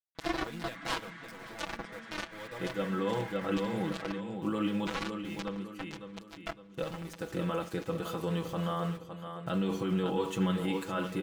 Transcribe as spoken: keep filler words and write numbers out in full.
גם לא, גם הלימוד, הוא לא לימוד, הוא לא לימוד אמיתי. כשאנו מסתכלים על הקטע בחזון יוחנן, אנו יכולים לראות שמנהיג קהל